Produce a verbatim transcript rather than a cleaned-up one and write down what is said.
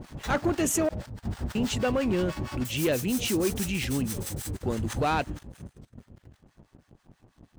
aconteceu às vinte da manhã do dia vinte e oito de junho, quando quatro